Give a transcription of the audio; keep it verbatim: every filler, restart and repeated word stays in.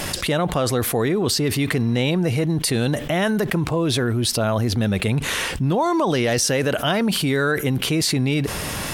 piano puzzler for you. We'll see if you can name the hidden tune and the composer whose style he's mimicking. Normally, I say that I'm here in case you need